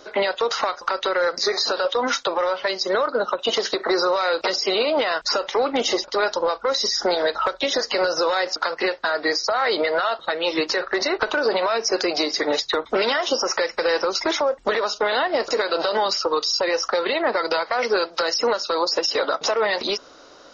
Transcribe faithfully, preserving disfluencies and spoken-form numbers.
Меня тот факт, который свидетельствует о том, что правоохранительные органы фактически призывают население сотрудничать в этом вопросе с ними. Фактически называть конкретные адреса, имена, фамилии тех людей, которые занимаются этой деятельностью. У меня, честно сказать, когда я это услышала, были воспоминания, когда доносы вот в советское время, когда каждый доносил на своего соседа. Второй момент.